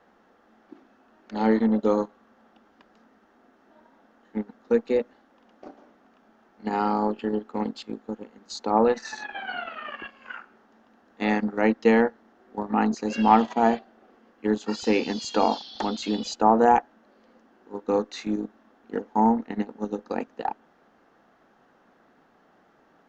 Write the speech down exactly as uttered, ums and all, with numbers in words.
Now you're going to go, you're going to click it. Now you're going to go to install it. And right there, where mine says modify, yours will say install. Once you install that, we'll go to your home and it will look like that.